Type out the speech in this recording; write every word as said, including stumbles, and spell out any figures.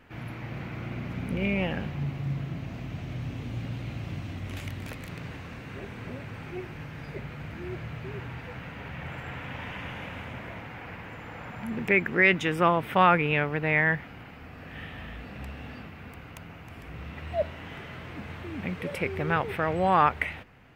Yeah. The big ridge is all foggy over there. I like to take them out for a walk.